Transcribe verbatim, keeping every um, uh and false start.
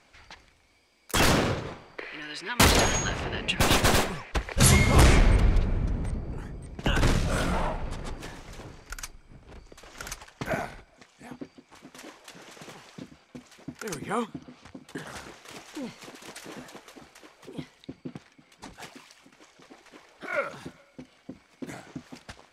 You know, there's not much time left for that treasure. There we go.